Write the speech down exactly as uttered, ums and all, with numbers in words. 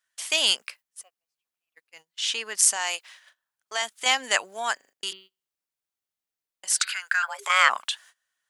think, said Mister Peterkin, she would say, let them that want the best can go without.